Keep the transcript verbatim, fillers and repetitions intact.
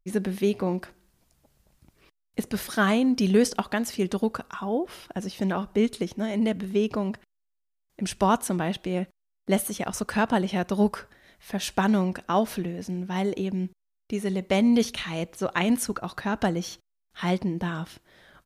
diese Bewegung ist befreiend, die löst auch ganz viel Druck auf. Also ich finde auch bildlich, ne, in der Bewegung, im Sport zum Beispiel, lässt sich ja auch so körperlicher Druck, Verspannung auflösen, weil eben diese Lebendigkeit so Einzug auch körperlich halten darf.